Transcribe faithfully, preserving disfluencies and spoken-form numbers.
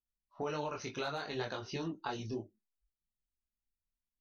Fue luego reciclada en la canción "I Do".